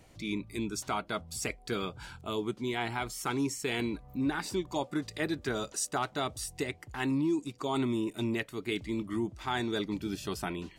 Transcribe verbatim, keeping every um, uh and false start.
in, in the startup sector. Uh, with me, I have Sunny Sen, National Corporate Editor, Startups, Tech and New Economy, a Network eighteen Group. Hi and welcome to the show, Sunny.